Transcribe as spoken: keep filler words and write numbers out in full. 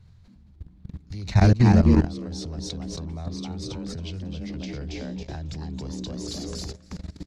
The Academy, the Academy members are selected from Masters of Persian Literature and Linguistics.